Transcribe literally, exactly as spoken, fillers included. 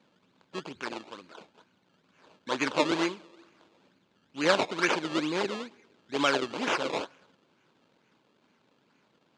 Tutti pengen korban. Magir family, we have to break the Mary, the mother of Jesus.